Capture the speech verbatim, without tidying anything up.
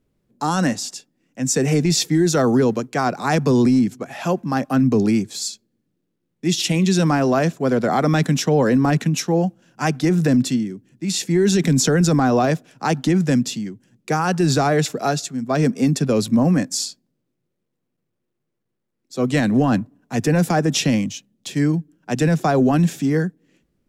honest, and said, hey, these fears are real, but God, I believe, but help my unbeliefs. These changes in my life, whether they're out of my control or in my control, I give them to you. These fears and concerns in my life, I give them to you. God desires for us to invite him into those moments. So again, one, identify the change. Two, identify one fear.